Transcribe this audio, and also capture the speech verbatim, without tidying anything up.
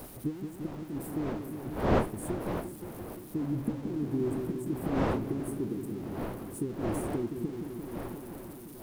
That's back and forth across the surface. What you don't want to do is put your fingers against the bottom so that they stay put.